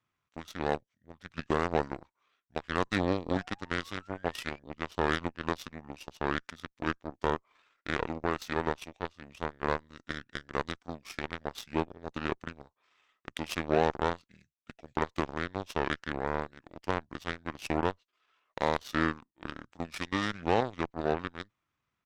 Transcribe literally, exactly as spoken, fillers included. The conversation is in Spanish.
pues se va a multiplicar el valor. Imagínate vos hoy que tenés esa información, vos ya sabés lo que es la celulosa, sabés que se puede exportar eh, algo parecido a la soja, se usa en grandes, en, en grandes producciones masivas como materia prima. Entonces vos agarrás y te compras terreno, sabés que van a venir otras empresas inversoras a hacer eh, producción de derivados, ya probablemente